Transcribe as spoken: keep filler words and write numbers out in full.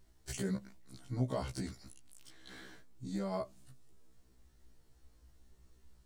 nukahti. Ja